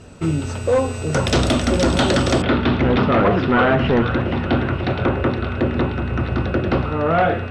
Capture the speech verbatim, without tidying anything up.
He's awful. That's right, smash it. Alright.